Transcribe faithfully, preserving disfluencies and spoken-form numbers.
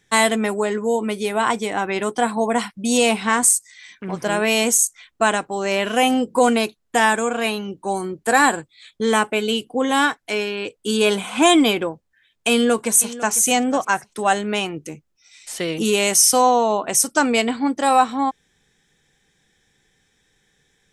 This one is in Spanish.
me vuelvo, me lleva a, lle- a ver otras obras viejas otra Ujú. vez para poder reconectar o reencontrar la película eh, y el género en lo que se está haciendo actualmente. Sí, Y eso, eso también es un trabajo